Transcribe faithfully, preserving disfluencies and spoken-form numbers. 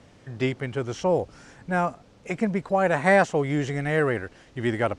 deep into the soil. Now, it can be quite a hassle using an aerator. You've either got to